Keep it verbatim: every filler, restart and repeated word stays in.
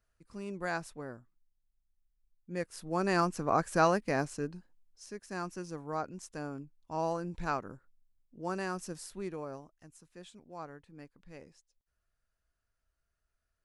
To clean brassware, mix one ounce of oxalic acid, six ounces of rotten stone, all in powder, one ounce of sweet oil, and sufficient water to make a paste.